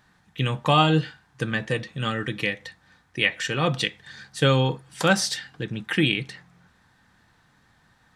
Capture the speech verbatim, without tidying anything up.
you know, call the method in order to get the actual object. So first, let me create